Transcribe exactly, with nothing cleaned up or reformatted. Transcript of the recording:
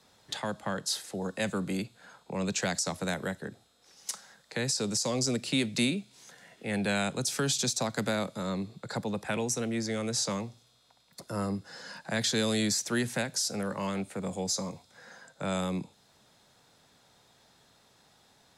Guitar parts Forever Be, one of the tracks off of that record. Okay, so the song's in the key of D, and uh, let's first just talk about um, a couple of the pedals that I'm using on this song. Um, I actually only use three effects, and they're on for the whole song. Um,